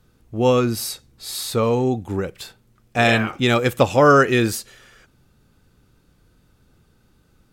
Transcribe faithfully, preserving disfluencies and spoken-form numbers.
was so gripped. And, yeah. you know, if the horror is